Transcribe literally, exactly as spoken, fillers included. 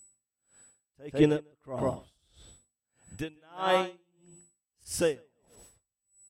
taking up the cross, denying self,